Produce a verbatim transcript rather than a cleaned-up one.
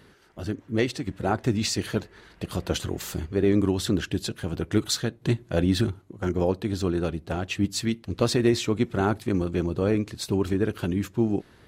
Also am meisten geprägt hat ist sicher die Katastrophe. Wir haben eine grosse Unterstützung von der Glückskette, eine riesige, eine gewaltige Solidarität schweizweit. Und das hat uns schon geprägt, wie man, wie man da eigentlich das Dorf wieder aufbauen kann.